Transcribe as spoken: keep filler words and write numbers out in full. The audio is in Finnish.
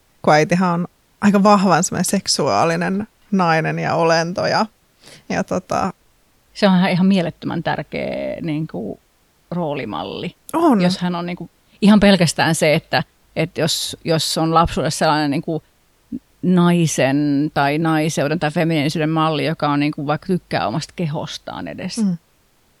kun äitihän on aika vahvan semmoinen seksuaalinen nainen ja olento. Ja, ja tota... Se on ihan mielettömän tärkeä niin kuin, roolimalli. On. Jos hän on niin kuin, ihan pelkästään se, että, että jos, jos on lapsuudessa sellainen niin kuin, naisen tai naiseuden tai feminiinisyyden malli, joka on niin kuin, vaikka tykkää omasta kehostaan edes. Mm.